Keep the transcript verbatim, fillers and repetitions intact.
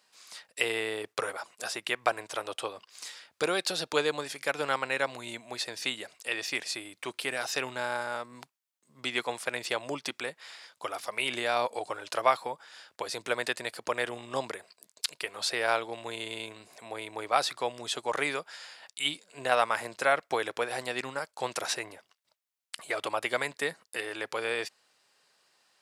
eh, prueba, así que van entrando todos. Pero esto se puede modificar de una manera muy, muy sencilla, es decir, si tú quieres hacer una videoconferencia múltiple con la familia o con el trabajo, pues simplemente tienes que poner un nombre que no sea algo muy, muy, muy básico, muy socorrido, y nada más entrar pues le puedes añadir una contraseña y automáticamente eh, le puedes